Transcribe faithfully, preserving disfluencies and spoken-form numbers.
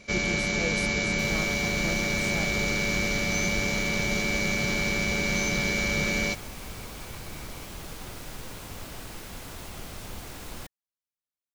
Vicky's face was not a pleasant sight.